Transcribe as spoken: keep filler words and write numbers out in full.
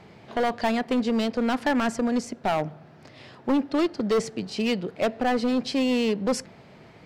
colocar em atendimento na farmácia municipal. O intuito desse pedido é para a gente buscar